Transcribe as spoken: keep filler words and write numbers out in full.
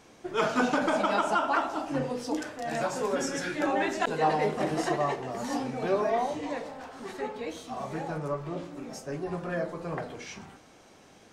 Zaplatit nebo co? Nezaslouhej se si to, aby se vám u nás líbilo, a aby ten rok byl stejně dobrý jako ten letošní.